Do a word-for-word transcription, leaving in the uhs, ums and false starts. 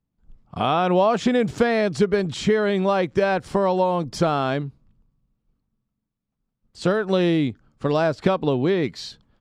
And Washington fans have been cheering like that for a long time. Certainly for the last couple of weeks.